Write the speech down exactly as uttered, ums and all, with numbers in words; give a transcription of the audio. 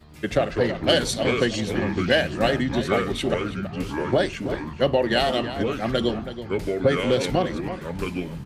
They try to pay him less. I don't think he's going to do that, right? He's just like, well, sure, I just play. I bought a guy, and I'm, I'm not going to play for less money.